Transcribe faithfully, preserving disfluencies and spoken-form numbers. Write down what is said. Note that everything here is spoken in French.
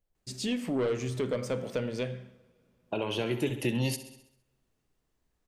Positif ou euh, juste comme ça pour t'amuser? Alors j'ai arrêté le tennis